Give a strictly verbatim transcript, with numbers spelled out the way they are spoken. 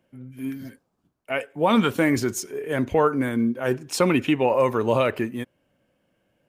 I, one of the things that's important, and I, so many people overlook it, you know,